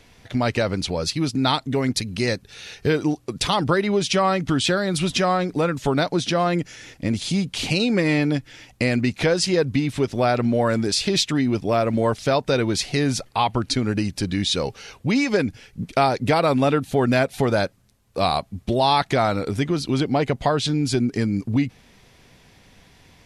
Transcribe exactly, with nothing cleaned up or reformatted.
Mike Evans was. He was not going to get it. Tom Brady was jawing, Bruce Arians was jawing, Leonard Fournette was jawing, and he came in, and because he had beef with Lattimore and this history with Lattimore, felt that it was his opportunity to do so. We even uh, got on Leonard Fournette for that uh, block on, I think it was, was it Micah Parsons in, in week